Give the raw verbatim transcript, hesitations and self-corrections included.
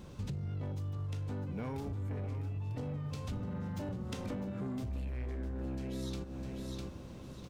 No video. Who cares?